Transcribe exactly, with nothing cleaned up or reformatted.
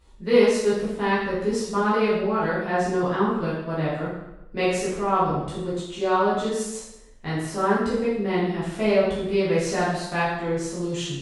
This, with the fact that this body of water has no outlet whatever, makes a problem to which geologists and scientific men have failed to give a satisfactory solution.